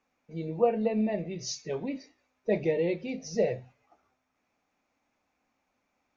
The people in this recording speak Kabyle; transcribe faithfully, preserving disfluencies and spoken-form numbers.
Yenwa laman deg tesdawit, taggara-agi tezɛef.